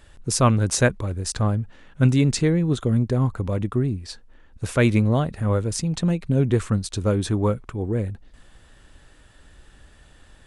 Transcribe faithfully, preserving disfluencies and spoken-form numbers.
The sun had set by this time, and the interior was growing darker by degrees. The fading light, however, seemed to make no difference to those who worked or read.